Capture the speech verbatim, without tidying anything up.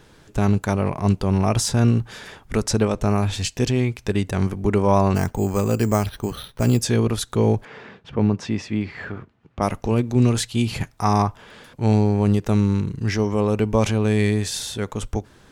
Kapitán Karl Anton Larsen v roce devatenáct set čtyři, který tam vybudoval nějakou velrybářskou stanici obrovskou s pomocí svých pár kolegů norských a o, oni tam velrybařili jako spok-